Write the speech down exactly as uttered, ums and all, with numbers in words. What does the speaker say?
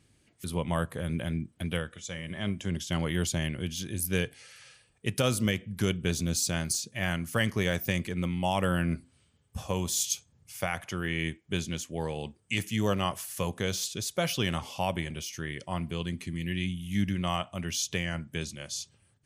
is what Mark and and and Derek are saying, and to an extent what you're saying, which is that it does make good business sense. And frankly, I think in the modern post-factory business world, if you are not focused, especially in a hobby industry, on building community, you do not understand business.